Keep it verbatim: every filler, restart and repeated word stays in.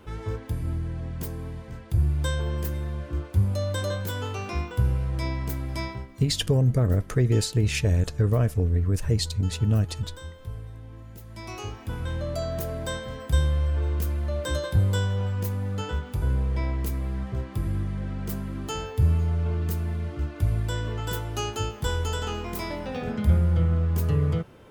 Eastbourne Borough previously shared a rivalry with Hastings United.